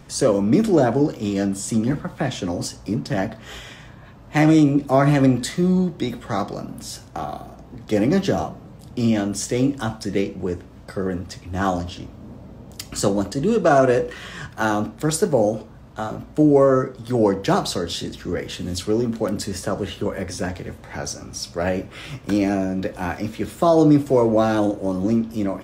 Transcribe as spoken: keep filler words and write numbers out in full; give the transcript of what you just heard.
So mid-level and senior professionals in tech having are having two big problems, uh, getting a job and staying up to date with current technology. So what to do about it? Um, first of all, uh, for your job search situation, it's really important to establish your executive presence, right? And uh, if you follow me for a while on LinkedIn, you know,